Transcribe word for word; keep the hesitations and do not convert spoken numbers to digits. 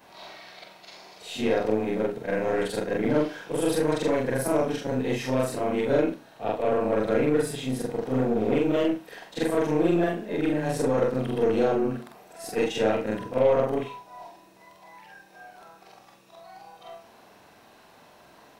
Și a domnului nivel pe care noi reușim să terminăm. O să observăm ceva interesant atunci când eșuați la un nivel, apar o numărătoare inversă și se propune un wingman. Ce faci un wingman? E bine, hai să vă arătăm tutorialul special pentru power-up-uri.